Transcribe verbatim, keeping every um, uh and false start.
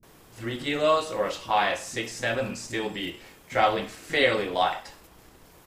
three kilos or as high as six, seven and still be traveling fairly light.